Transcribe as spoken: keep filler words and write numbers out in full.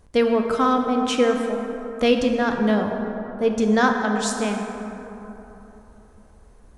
They were calm and cheerful. They did not know. They did not understand.